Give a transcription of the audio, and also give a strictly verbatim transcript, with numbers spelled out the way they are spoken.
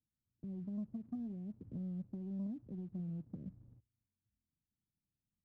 I was going to check my work and sure enough, it was one oh two.